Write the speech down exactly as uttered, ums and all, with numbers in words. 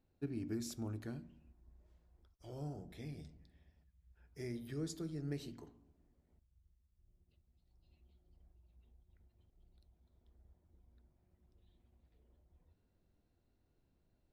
¿Dónde vives, Mónica? Oh, ok. Eh, yo estoy en México.